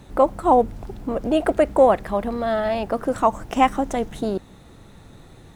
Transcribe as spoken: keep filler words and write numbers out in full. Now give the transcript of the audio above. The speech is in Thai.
ก็เขานี่ก็ไปโกรธเขาทำไมก็คือเขาแค่เข้าใจผิด